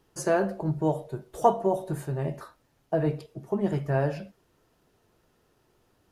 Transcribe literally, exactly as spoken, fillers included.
La façade comporte trois portes-fenêtres avec, au premier étage,